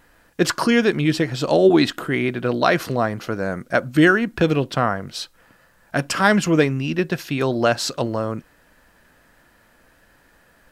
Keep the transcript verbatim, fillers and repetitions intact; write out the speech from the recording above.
It's clear that music has always created a lifeline for them at very pivotal times, at times where they needed to feel less alone.